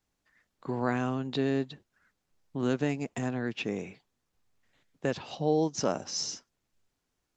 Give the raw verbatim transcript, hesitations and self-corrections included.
grounded, living energy that holds us